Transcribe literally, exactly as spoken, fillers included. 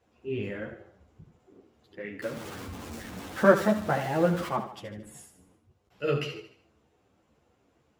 Here. There you go. Perfect by Alan Hopkins. Okay.